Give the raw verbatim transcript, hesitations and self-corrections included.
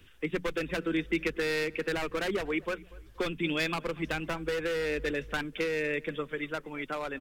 aquest potencial turístic que té, que té l'Alcora, i avui pues, continuem aprofitant també de, de l'estand que, que ens ofereix la Comunitat Valenciana.